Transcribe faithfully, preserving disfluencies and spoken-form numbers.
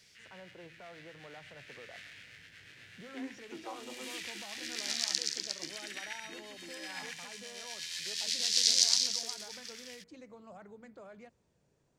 Han entrevistado a Guillermo Lazo en este programa. Yo los he entrevistado a todos los compañeros la misma vez que a Rocío Alvarado, a Jaime Ot. Yo pasé la entrevista con argumentos, viene de Chile con los argumentos aliados.